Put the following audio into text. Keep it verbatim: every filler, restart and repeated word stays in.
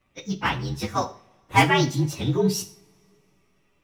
一百年之后，台湾已经成功